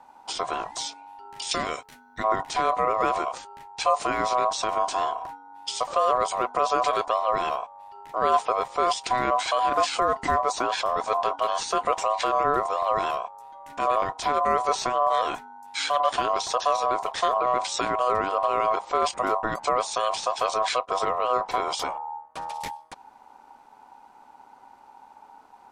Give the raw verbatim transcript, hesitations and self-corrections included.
Savants. Sir, in October eleventh, two thousand seventeen, Sapphire is represented by Maria. Ray for the first time she had a short conversation with the Deputy Secretary General of Aria. And in October of the same year, she became a citizen of the Kingdom of Saudi Arabia and the first European to receive citizenship as a royal person.